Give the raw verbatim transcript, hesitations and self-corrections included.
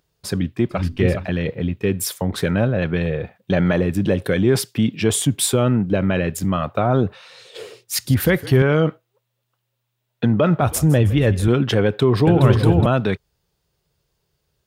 responsabilité parce qu'elle elle était dysfonctionnelle, elle avait la maladie de l'alcoolisme, puis je soupçonne de la maladie mentale. Ce qui fait que une bonne partie de ma vie adulte, j'avais toujours un mouvement de